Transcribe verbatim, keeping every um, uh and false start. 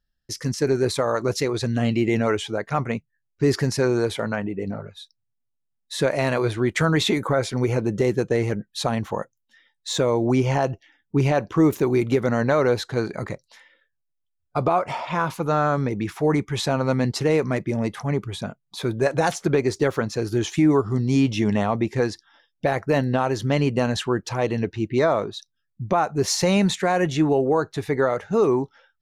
Please consider this our, let's say it was a ninety day notice for that company. Please consider this our ninety day notice. So, and it was return receipt request, and we had the date that they had signed for it. So we had, we had proof that we had given our notice because, okay, about half of them, maybe forty percent of them, and today it might be only twenty percent. So that, that's the biggest difference, as there's fewer who need you now, because back then, not as many dentists were tied into P P Os. But the same strategy will work to figure out who.